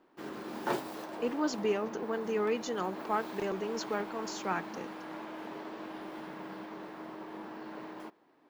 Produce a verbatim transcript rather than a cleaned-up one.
It was built when the original park buildings were constructed.